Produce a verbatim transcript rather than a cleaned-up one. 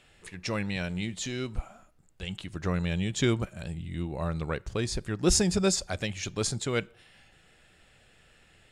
If you're joining me on YouTube, thank you for joining me on YouTube. Uh, you are in the right place. If you're listening to this, I think you should listen to it.